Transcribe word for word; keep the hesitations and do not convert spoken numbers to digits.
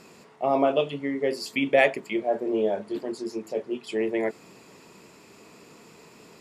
Um, I'd love to hear you guys' feedback if you have any uh, differences in techniques or anything like that.